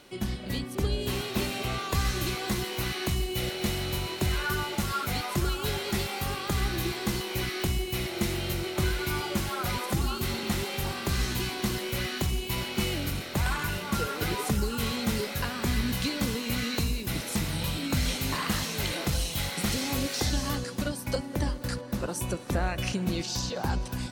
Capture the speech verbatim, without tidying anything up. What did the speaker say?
Ведь мы просто так, не в счет.